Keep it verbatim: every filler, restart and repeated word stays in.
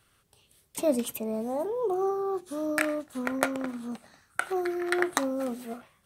karıştıralım. Bu bu bu bu bu bu.